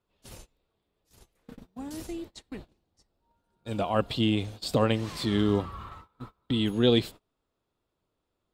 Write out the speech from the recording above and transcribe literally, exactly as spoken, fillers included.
And the R P starting to be really